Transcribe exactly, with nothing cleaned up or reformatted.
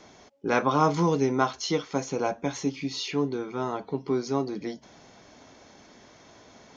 La bravoure des martyrs face à la persécution devint un composant de l'identité.